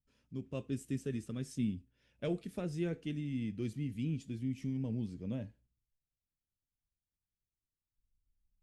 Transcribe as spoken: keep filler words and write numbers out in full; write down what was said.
no papo existencialista, mas sim. É o que fazia aquele dois mil e vinte, dois mil e vinte e um uma música, não é?